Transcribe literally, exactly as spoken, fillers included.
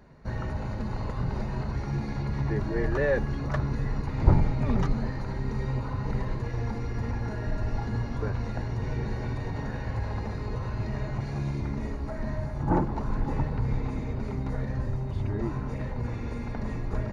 Big way left.